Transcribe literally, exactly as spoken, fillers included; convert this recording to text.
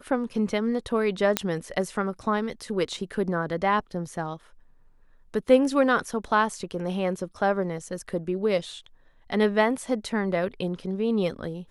shrunk from condemnatory judgments as from a climate to which he could not adapt himself. But things were not so plastic in the hands of cleverness as could be wished, and events had turned out inconveniently.